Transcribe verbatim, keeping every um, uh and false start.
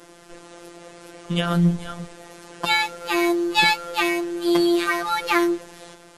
娘娘。